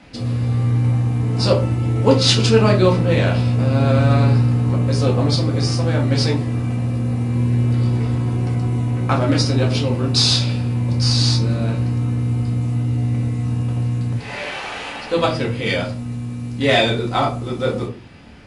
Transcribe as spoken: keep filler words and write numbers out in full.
So, which which way do I go from here? Uh, is there, is there something I'm missing? Have I missed any optional routes? Let's, uh, let's go back through here. Yeah, the, the, the, the,